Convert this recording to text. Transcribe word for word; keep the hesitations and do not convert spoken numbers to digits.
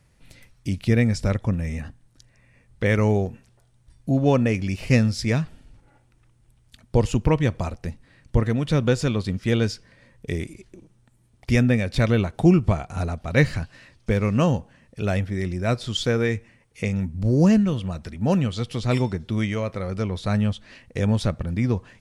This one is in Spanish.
y quieren estar con ella. Pero hubo negligencia por su propia parte, porque muchas veces los infieles eh, tienden a echarle la culpa a la pareja, pero no, la infidelidad sucede en buenos matrimonios. Esto es algo que tú y yo a través de los años hemos aprendido.